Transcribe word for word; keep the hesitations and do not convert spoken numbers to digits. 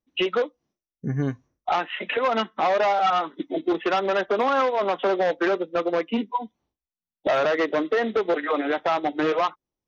Chico. Uh-huh. Así que bueno, ahora funcionando en esto nuevo, no solo como piloto, sino como equipo. La verdad que contento porque bueno, ya estábamos medio bajos